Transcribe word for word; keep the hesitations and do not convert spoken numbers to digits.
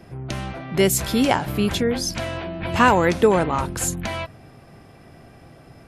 This Kia features power door locks,